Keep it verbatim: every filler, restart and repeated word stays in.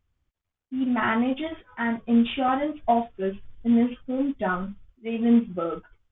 He manages an insurance office in his hometown, Ravensburg.